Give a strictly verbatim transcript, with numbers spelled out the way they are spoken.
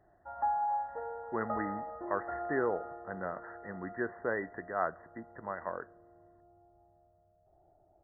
when we are still enough and we just say to God, speak to my heart.